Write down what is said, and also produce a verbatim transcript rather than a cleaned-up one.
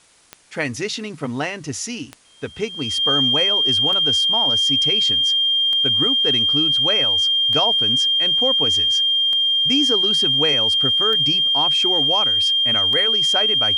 Transitioning from land to sea, the pygmy sperm whale is one of the smallest cetaceans, the group that includes whales, dolphins, and porpoises. These elusive whales prefer deep offshore waters and are rarely sighted by